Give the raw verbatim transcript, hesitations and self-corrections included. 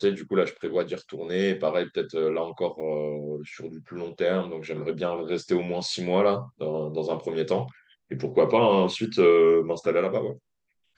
Tu sais, du coup, là, je prévois d'y retourner. Pareil, peut-être euh, là encore euh, sur du plus long terme. Donc, j'aimerais bien rester au moins six mois là, dans, dans un premier temps. Et pourquoi pas hein, ensuite euh, m'installer là-bas. Ouais.